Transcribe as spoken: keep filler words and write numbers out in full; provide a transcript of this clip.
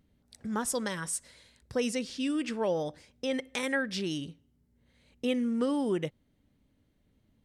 Muscle mass plays a huge role in energy, in mood,